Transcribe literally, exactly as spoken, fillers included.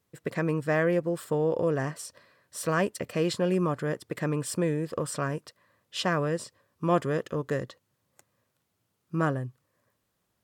becoming variable four or less, slight, occasionally moderate, becoming smooth or slight, showers, moderate or good. Mullen.